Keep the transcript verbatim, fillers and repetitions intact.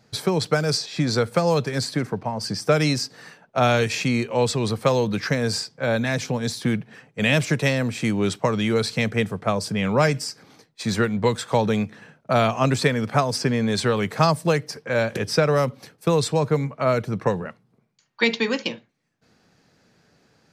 Phyllis Bennis, she's a fellow at the Institute for Policy Studies. Uh, she also was a fellow of the Transnational Institute in Amsterdam. She was part of the U S campaign for Palestinian rights. She's written books called uh, Understanding the Palestinian-Israeli Conflict, uh, et cetera. Phyllis, welcome uh, to the program. Great to be with you.